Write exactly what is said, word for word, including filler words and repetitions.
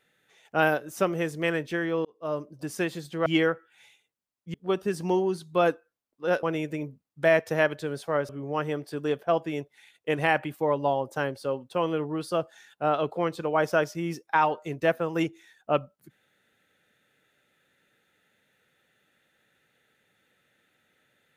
uh, some of his managerial um, decisions throughout the year with his moves, but I don't want anything bad to happen to him as far as we want him to live healthy and, and happy for a long time. So Tony La Russa, uh, according to the White Sox, he's out indefinitely. Uh,